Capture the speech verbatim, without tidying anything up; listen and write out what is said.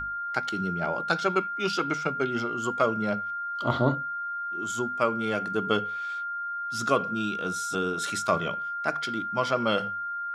takie nie miało. Tak, żeby już żebyśmy byli zupełnie Aha. zupełnie jak gdyby zgodni z, z historią. Tak, czyli możemy